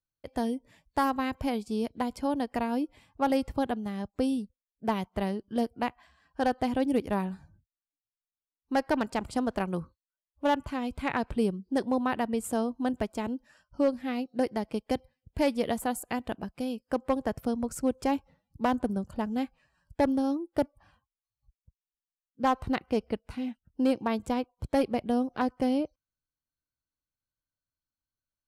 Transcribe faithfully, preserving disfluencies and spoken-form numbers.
tới ta va phê gì đại chôn ở cõi và lấy thưa đầm nào pi đại tới lực đại rồi tay rồi như được rồi mấy cái mặt chạm trong một tràng đủวันท้ายท้ายอาเพลียมนึกโมมาดามิโซมันประจันห่วงหายโดยดาเกกิดเพย์เยดาซัสอันตระบาเก้กำปองตัดเฟิร์มกสูดใจบ้านตำนองครั้งนะตำนองกิดดาวธนาเกกิดท่าเนียงใบใจเตยใบดองอาเก้